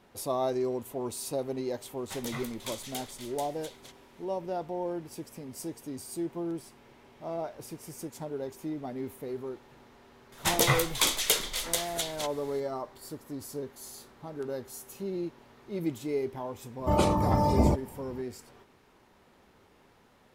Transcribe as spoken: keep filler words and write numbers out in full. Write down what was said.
S I, the old four seventy, X four seventy Gimme Plus Max, love it. Love that board. sixteen sixty Supers, uh, sixty-six hundred X T, my new favorite card. And all the way up, sixty-six hundred X T, E V G A power supply, got this refurbished.